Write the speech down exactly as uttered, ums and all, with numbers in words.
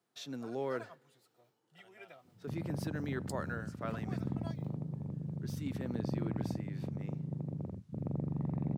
in the Lord. So if you consider me your partner, Philemon, receive him as you would receive me.